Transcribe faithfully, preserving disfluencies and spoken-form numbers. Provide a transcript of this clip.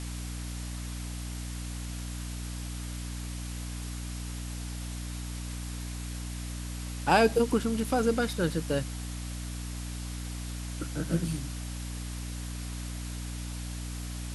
Ah, eu tenho o costume de fazer bastante até.